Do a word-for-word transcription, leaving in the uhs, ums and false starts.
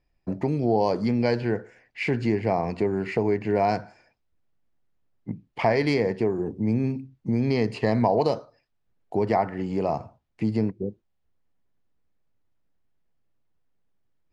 中国应该是世界上就是社会治安排列就是名名列前茅的国家之一了。毕竟是